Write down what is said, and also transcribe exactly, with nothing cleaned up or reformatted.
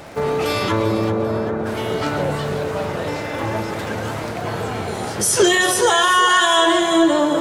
Slips sliding